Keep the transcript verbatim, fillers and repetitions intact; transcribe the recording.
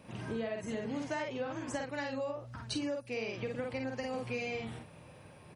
y a ver si les gusta. Y vamos a empezar con algo chido que yo creo que no tengo que